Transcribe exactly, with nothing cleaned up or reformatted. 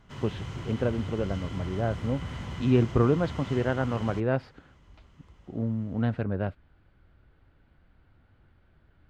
pues entra dentro de la normalidad, ¿no? Y el problema es considerar la normalidad un, una enfermedad.